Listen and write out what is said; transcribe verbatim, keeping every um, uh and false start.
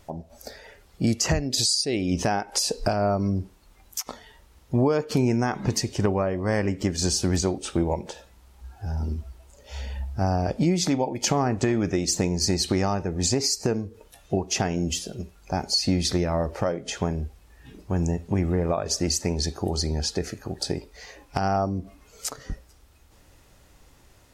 you tend to see that um, working in that particular way rarely gives us the results we want. Um, uh, usually what we try and do with these things is we either resist them or change them. That's usually our approach when when the, we realise these things are causing us difficulty. Um,